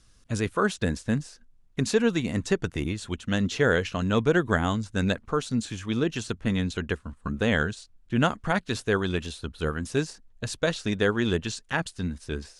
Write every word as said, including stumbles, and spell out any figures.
As a first instance, consider the antipathies which men cherish on no better grounds than that persons whose religious opinions are different from theirs do not practice their religious observances, especially their religious abstinences.